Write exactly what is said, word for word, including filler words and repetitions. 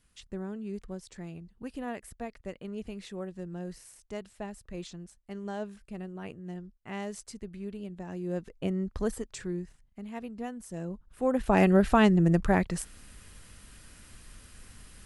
their own youth was trained. We cannot expect that anything short of the most steadfast patience and love can enlighten them as to the beauty and value of implicit truth, and having done so, fortify and refine them in the practice.